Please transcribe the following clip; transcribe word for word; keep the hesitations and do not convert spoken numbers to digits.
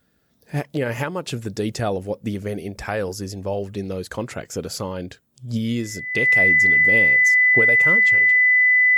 you know, how much of the detail of what the event entails is involved in those contracts that are signed years, decades in advance, where they can't change it?